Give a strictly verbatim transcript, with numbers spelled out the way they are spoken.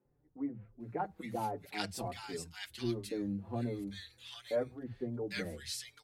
we've we've got some we've guys got I've some talked guys to I've who have been hunting every single day. Every single